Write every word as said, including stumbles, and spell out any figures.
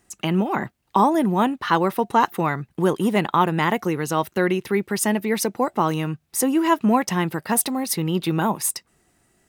and more. All in one powerful platform. We'll even automatically resolve thirty-three percent of your support volume, so you have more time for customers who need you most.